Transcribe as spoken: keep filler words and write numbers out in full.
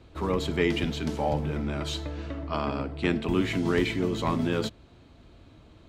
Corrosive agents involved in this. Uh, again, dilution ratios on this